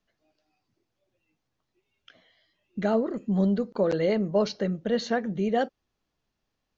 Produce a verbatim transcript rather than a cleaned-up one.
Gaur munduko lehen bost enpresak dira topatu.